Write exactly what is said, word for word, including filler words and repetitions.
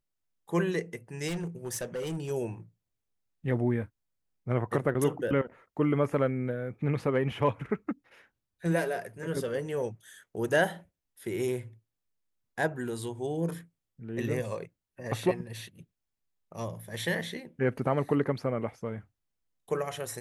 كل اتنين وسبعين يوم. يا ابويا، انا فكرتك هتقول الطب. كل كل مثلا اتنين وسبعين شهر. لا لا، اتنين وسبعين يوم. وده في ايه؟ قبل ظهور ليه ال ده إيه آي في اصلا؟ ألفين وعشرين. اه، في ألفين وعشرين. هي بتتعمل كل كام سنه الاحصائيه؟ كل عشر